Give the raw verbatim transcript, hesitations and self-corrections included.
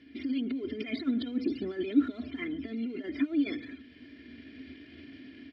司令部曾在上周进行了联合反登陆的操演。